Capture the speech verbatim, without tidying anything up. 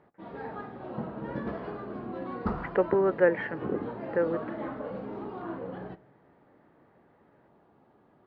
Что было дальше, Давыд?